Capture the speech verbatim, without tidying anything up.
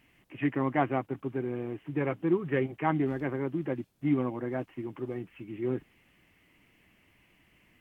che cercano casa per poter studiare a Perugia e in cambio di una casa gratuita li vivono con ragazzi con problemi psichici.